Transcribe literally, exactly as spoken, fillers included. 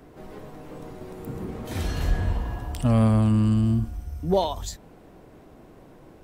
Um. What?